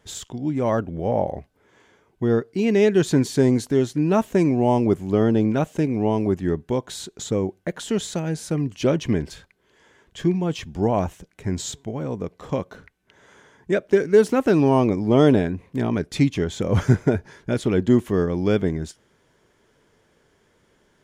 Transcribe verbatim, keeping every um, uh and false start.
Schoolyard Wall, where Ian Anderson sings, "There's nothing wrong with learning, nothing wrong with your books, so exercise some judgment. Too much broth can spoil the cook." Yep, there, there's nothing wrong with learning. You know, I'm a teacher, so that's what I do for a living, is